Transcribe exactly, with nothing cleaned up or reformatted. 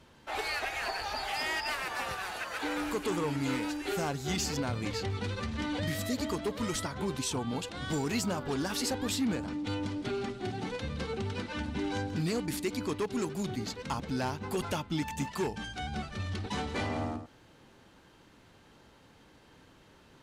Κοτοδρομίες, θα αργήσεις να δεις. Μπιφτέκι κοτόπουλο στα κούντις όμως μπορείς να απολαύσεις από σήμερα. Νέο μπιφτέκι κοτόπουλο κούντις, απλά κοταπληκτικό.